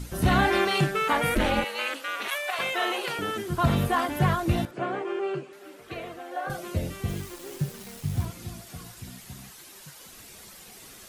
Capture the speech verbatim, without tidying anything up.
Turn me, I say, respectfully, upside down, you turn me, give love.